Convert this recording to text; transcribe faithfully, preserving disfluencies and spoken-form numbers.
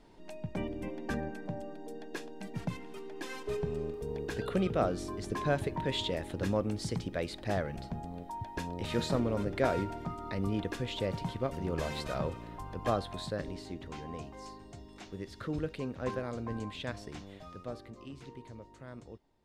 The Quinny Buzz is the perfect pushchair for the modern city-based parent. If you're someone on the go and you need a pushchair to keep up with your lifestyle, the Buzz will certainly suit all your needs. With its cool-looking oval aluminium chassis, the Buzz can easily become a pram or